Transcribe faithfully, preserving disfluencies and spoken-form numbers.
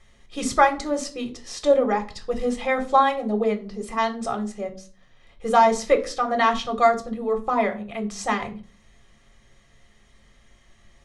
He sprang to his feet, stood erect, with his hair flying in the wind, his hands on his hips, his eyes fixed on the National Guardsmen who were firing, and sang.